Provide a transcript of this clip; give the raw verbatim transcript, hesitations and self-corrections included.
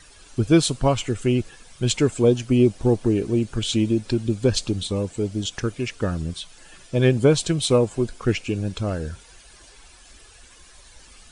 With this apostrophe, Mister Fledgeby appropriately proceeded to divest himself of his Turkish garments, and invest himself with Christian attire.